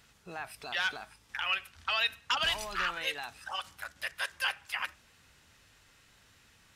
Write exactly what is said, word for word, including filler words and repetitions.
Left, left, yeah. left. I want it, I want it, I want it! All the way left.